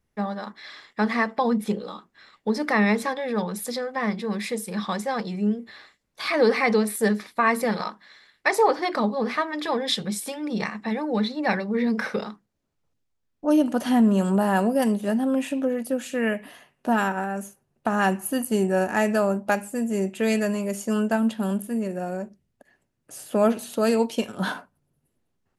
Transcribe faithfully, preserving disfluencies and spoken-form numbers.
然后的，然后他还报警了。我就感觉像这种私生饭这种事情，好像已经太多太多次发现了，而且我特别搞不懂他们这种是什么心理啊，反正我是一点儿都不认可。我也不太明白，我感觉他们是不是就是把把自己的爱豆，把自己追的那个星当成自己的所所有品了？